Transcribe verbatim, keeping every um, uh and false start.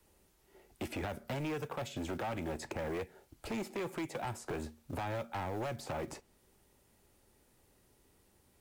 If you have any other questions regarding urticaria, please feel free to ask us via our website.